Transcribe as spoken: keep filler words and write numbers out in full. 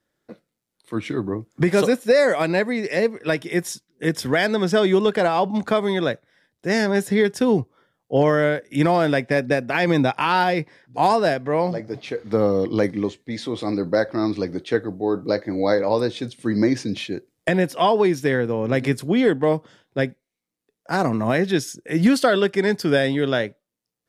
For sure, bro. Because so, it's there on every, every, like, it's it's random as hell. You'll look at an album cover and you're like, damn, it's here too. Or, you know, and like that that diamond, the eye, all that, bro. Like the, che- the like los pisos on their backgrounds, like the checkerboard, black and white, all that shit's Freemason shit. And it's always there, though. Like, it's weird, bro. Like, I don't know. It just, you start looking into that and you're like,